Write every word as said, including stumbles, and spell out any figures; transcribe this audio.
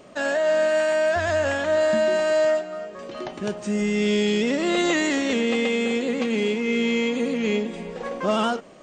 يتيم